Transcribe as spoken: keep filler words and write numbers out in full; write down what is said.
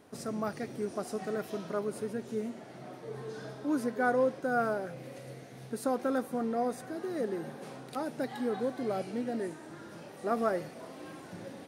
Essa marca aqui, vou passar o telefone para vocês aqui, hein? Use, garota. Pessoal, o telefone nosso, cadê ele? Ah, tá aqui, ó, do outro lado, me enganei. Lá vai.